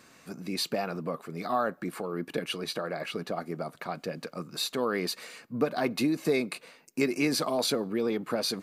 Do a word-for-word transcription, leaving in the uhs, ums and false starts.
the span of the book from the art before we potentially start actually talking about the content of the stories. But I do think it is also really impressive